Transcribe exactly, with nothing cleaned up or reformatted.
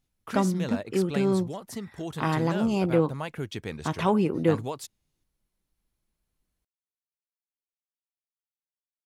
công thức yêu thương, à, lắng nghe được và thấu hiểu được